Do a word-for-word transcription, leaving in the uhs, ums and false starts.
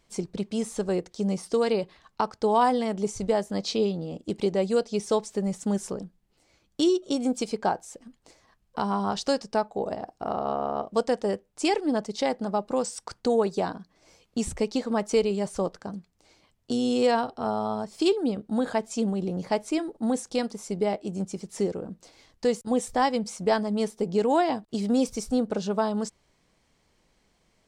приписывает киноистории актуальное для себя значение и придает ей собственные смыслы. И идентификация. А, что это такое? А, вот этот термин отвечает на вопрос «кто я?», из каких материй я соткан. И э, в фильме мы хотим или не хотим, мы с кем-то себя идентифицируем. То есть мы ставим себя на место героя и вместе с ним проживаем историю.